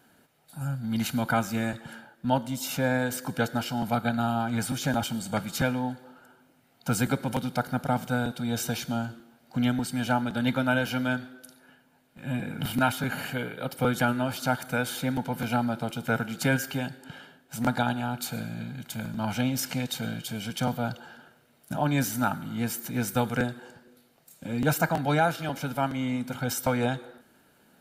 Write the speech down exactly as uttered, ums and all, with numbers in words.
Mieliśmy okazję modlić się, skupiać naszą uwagę na Jezusie, naszym Zbawicielu. To z Jego powodu tak naprawdę tu jesteśmy, ku Niemu zmierzamy, do Niego należymy. W naszych odpowiedzialnościach też Jemu powierzamy to, czy te rodzicielskie zmagania, czy, czy małżeńskie, czy, czy życiowe. On jest z nami, jest, jest dobry. Ja z taką bojaźnią przed wami trochę stoję,